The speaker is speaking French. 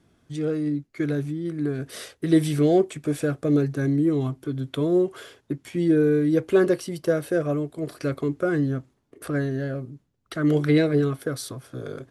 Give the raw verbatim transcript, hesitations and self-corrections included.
Je dirais que la ville, euh, elle est vivante, tu peux faire pas mal d'amis en un peu de temps. Et puis, euh, il y a plein d'activités à faire à l'encontre de la campagne. Il y a, enfin, il y a carrément rien, rien à faire sauf, euh,